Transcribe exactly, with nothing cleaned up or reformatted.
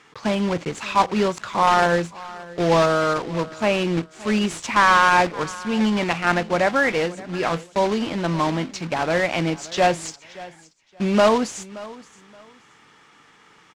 playing with his Hot Wheels cars, or we're playing freeze tag or swinging in the hammock, whatever it is, we are fully in the moment together, and it's just most